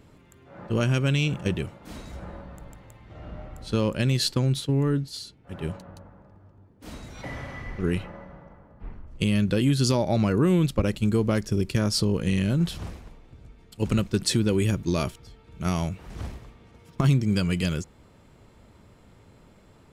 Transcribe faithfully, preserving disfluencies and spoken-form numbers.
Do I have any? I do. So any stone swords? I do. Three. And that uses all, all my runes, but I can go back to the castle and open up the two that we have left. Now, finding them again is...